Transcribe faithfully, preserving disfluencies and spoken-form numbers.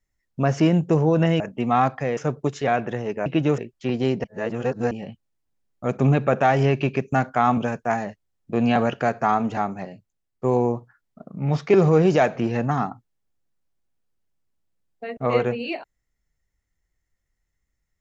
Machine तो हो नहीं, दिमाग है, सब कुछ याद रहेगा कि जो चीजें इधर है, जो रह है। और तुम्हें पता ही है कि कितना काम रहता है, दुनिया भर का ताम झाम है, तो मुश्किल हो ही जाती है ना। पर फिर और भी